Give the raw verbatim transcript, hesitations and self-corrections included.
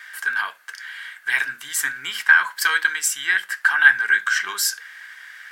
hat. Werden diese nicht auch pseudonymisiert, kann ein Rückschluss